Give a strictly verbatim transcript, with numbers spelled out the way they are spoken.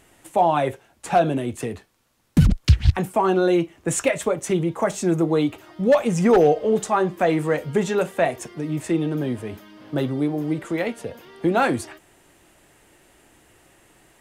five terminated. And finally, the Sketchwork T V question of the week. What is your all-time favourite visual effect that you've seen in a movie? Maybe we will recreate it. Who knows?